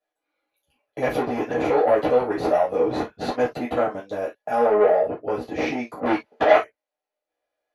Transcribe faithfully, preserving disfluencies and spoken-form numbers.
After the initial artillery salvos, Smith determined that Aliwal was the Sheikh weak point.